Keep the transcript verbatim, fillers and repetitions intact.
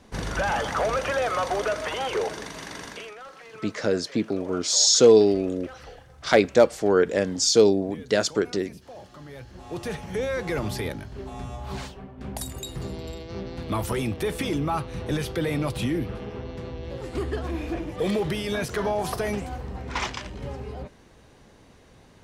because people were so hyped up for it and so desperate to. Och till höger om scenen. Man får inte filma eller spela in något ljud. Och mobilen ska vara avstängd.